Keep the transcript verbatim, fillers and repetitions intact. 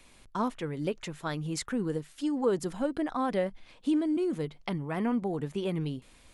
After electrifying his crew with a few words of hope and ardor, he maneuvered and ran on board of the enemy.